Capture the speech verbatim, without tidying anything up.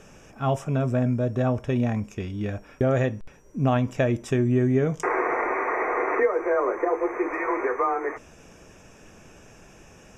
Alpha November Delta Yankee. Uh, go ahead, nine K two U U.